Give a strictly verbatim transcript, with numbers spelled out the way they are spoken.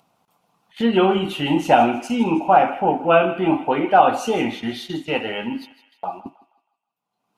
是由一群想尽快破关并回到现实世界的人组成。